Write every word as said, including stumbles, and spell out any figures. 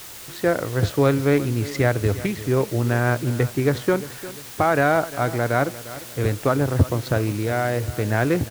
resuelve iniciar de oficio una investigación para aclarar eventuales responsabilidades penales